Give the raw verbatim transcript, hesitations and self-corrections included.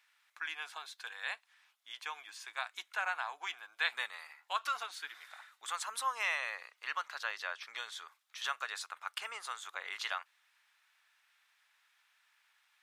불리는 선수들의 이적 뉴스가 잇따라 나오고 있는데 네네. 어떤 선수들입니까? 우선 삼성의 일 번 타자이자 중견수 주장까지 했었던 박혜민 선수가 엘지랑